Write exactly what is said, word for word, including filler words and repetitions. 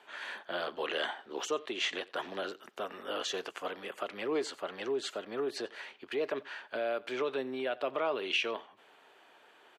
более двухсот тысяч лет там у нас там все это форми, формируется, формируется, формируется, и при этом природа не отобрала еще